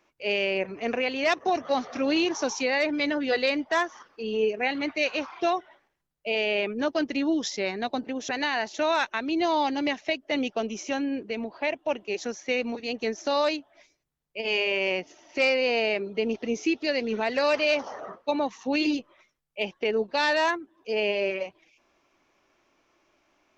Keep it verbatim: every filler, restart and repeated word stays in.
eh, en realidad por construir sociedades menos violentas, y realmente esto eh, no contribuye, no contribuye a nada. Yo, a, a mí no, no me afecta en mi condición de mujer porque yo sé muy bien quién soy, eh, sé de, de mis principios, de mis valores, cómo fui este, educada, eh,